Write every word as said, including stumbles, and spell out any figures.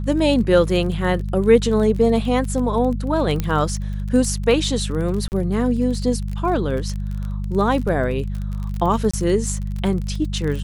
The main building had originally been a handsome old dwelling house whose spacious rooms were now used as parlors, library, offices, and teachers'